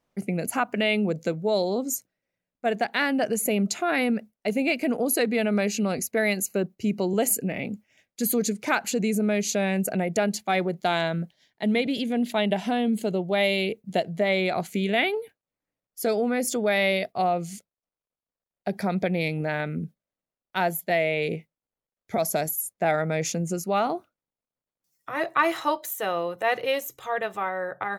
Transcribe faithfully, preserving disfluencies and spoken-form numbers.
everything that's happening with the wolves. But at the end, at the same time, I think it can also be an emotional experience for people listening to sort of capture these emotions and identify with them and maybe even find a home for the way that they are feeling. So almost a way of accompanying them as they process their emotions as well. I, I hope so. That is part of our, our